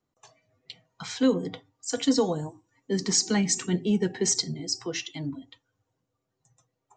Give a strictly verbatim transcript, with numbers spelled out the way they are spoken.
A fluid, such as oil, is displaced when either piston is pushed inward.